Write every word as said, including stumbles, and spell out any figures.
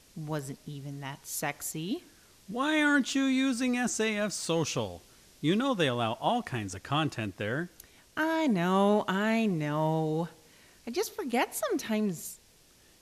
Wasn't even that sexy. Why aren't you using S A F Social? You know they allow all kinds of content there. I know, I know. I just forget sometimes.